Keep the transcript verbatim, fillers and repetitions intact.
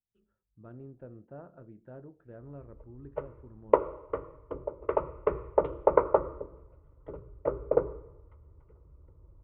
Van intentar evitar-ho creant la República de Formosa.